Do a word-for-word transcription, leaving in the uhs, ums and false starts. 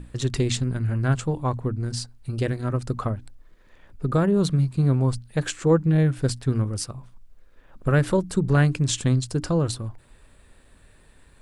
agitation and her natural awkwardness in getting out of the cart. Begaria was making a most extraordinary festoon of herself, but I felt too blank and strange to tell her so.